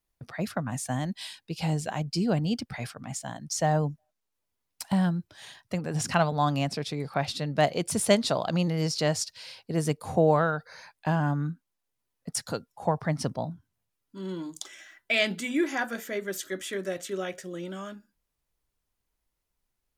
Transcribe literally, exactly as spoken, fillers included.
pray for my son, because I do, I need to pray for my son. So um, I think that that's kind of a long answer to your question, but it's essential. I mean, it is just, it is a core, um, it's a core principle. Mm. And do you have a favorite scripture that you like to lean on?